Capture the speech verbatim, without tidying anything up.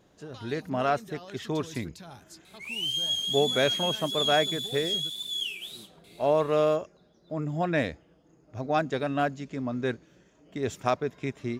Late महाराज थे किशोर सिंह, वो वैष्णव संप्रदाय के थे और उन्होंने भगवान जगन्नाथ जी के मंदिर की स्थापित की थी।